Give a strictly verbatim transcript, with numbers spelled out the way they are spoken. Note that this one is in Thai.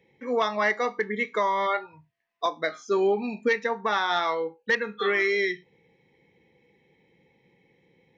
ที่กูวางไว้ก็เป็นพิธีกรออกแบบซุ้มเพื่อนเจ้าบ่าวเล่นดนตรี